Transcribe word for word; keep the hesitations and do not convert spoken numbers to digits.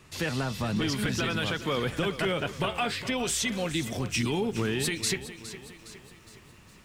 Faire la vanne. Oui, vous faites la vanne à chaque fois, ouais. Donc, euh, bah, achetez aussi mon livre audio. Oui. C'est...